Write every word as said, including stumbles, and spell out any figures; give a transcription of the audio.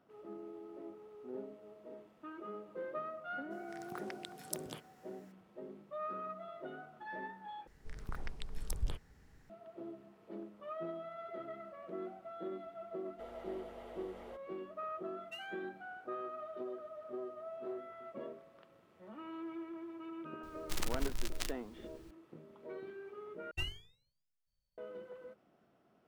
When does it change?